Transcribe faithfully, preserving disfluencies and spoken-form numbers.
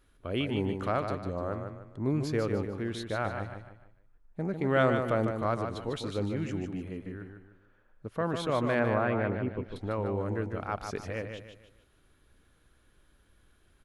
By evening the clouds had gone, the moon sailed in a clear sky, and looking round to find the cause of his horse's unusual behavior, the farmer saw a man lying on a heap of snow under the opposite hedge.